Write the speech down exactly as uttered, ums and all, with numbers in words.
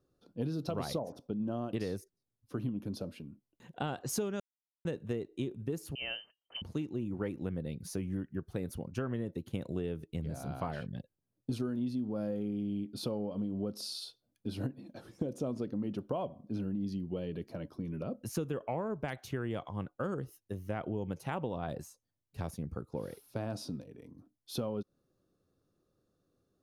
It is a type right. of salt, but not it is. for human consumption. Uh, so no, that that it, this yeah. completely rate limiting. So your your plants won't germinate. They can't live in Gosh. this environment. Is there an easy way? So I mean, what's is there? I mean, that sounds like a major problem. Is there an easy way to kind of clean it up? So there are bacteria on Earth that will metabolize calcium perchlorate. Fascinating. So.